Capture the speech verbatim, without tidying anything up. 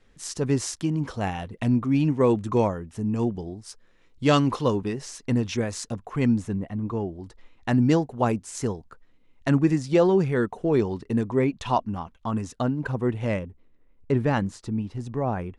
of his skin-clad and green-robed guards and nobles, young Clovis in a dress of crimson and gold and milk-white silk, and with his yellow hair coiled in a great topknot on his uncovered head, advanced to meet his bride.